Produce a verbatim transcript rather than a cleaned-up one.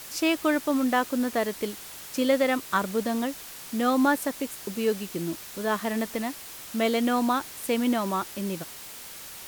ആശയക്കുഴപ്പമുണ്ടാക്കുന്ന തരത്തിൽ ചിലതരം അർബുദങ്ങൾ നോമ സഫിക്സ് ഉപയോഗിക്കുന്നു, ഉദാഹരണത്തിന് മെലനോമ, സെമിനോമ എന്നിവ.